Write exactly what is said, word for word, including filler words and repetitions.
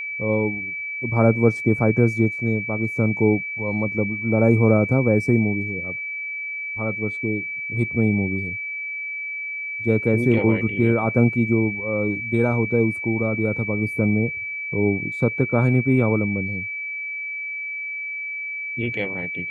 अ, भारतवर्ष के फाइटर्स जितने पाकिस्तान को अ, मतलब लड़ाई हो रहा था वैसे ही मूवी है अब। भारतवर्ष के हित में ही मूवी है। जय कैसे ठीक है वो भाई, ठीक है। डेर आतंकी जो अ, डेरा होता है उसको उड़ा दिया था पाकिस्तान में, तो सत्य कहानी पे ही अवलंबन है। ठीक है भाई, ठीक है।